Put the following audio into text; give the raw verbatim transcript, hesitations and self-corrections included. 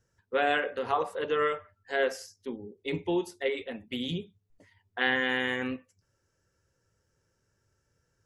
where the half adder has two inputs, A and B, and